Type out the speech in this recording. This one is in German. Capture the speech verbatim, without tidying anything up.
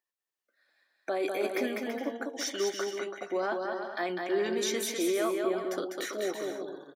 Bei Eggenburg schlug Bucquoy ein böhmisches Heer unter Turenne.